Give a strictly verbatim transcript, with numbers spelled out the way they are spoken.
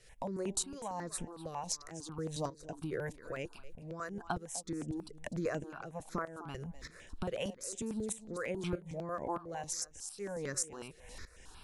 Only two lives were lost as a result of the earthquake, one of a student, the other of a fireman, but eight students were injured more or less seriously.